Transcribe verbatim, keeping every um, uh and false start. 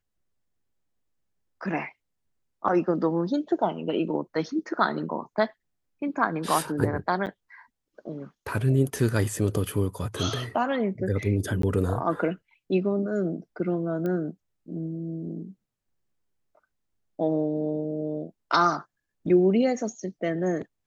그래. 아, 이거 너무 힌트가 아닌가? 이거 어때? 힌트가 아닌 것 같아? 힌트 아닌 것 같은데 내가 아니, 다른, 어, 다른 힌트가 있으면 더 좋을 것 같은데. 다른 힌트. 내가 너무 잘 모르나? 아, 그래? 이거는 그러면은, 음, 어, 아, 요리했었을 때는